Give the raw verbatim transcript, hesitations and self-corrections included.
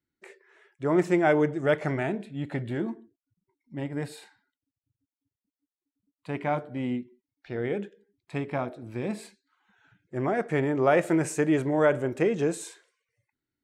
The only thing I would recommend you could do, make this, take out the period, take out this. In my opinion, life in the city is more advantageous